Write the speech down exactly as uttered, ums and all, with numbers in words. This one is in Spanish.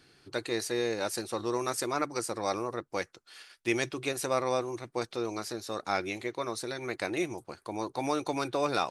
Resulta que ese ascensor duró una semana porque se robaron los repuestos. Dime tú quién se va a robar un repuesto de un ascensor. Alguien que conoce el mecanismo, pues, como, como, como en todos lados.